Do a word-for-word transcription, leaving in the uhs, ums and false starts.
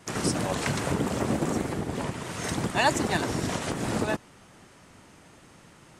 Ahora señala.